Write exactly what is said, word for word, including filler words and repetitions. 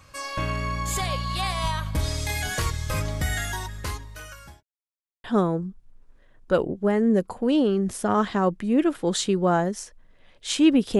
Say yeah. Home. But when the queen saw how beautiful she was, she became